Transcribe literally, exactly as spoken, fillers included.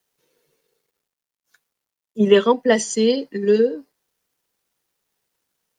Il est remplacé le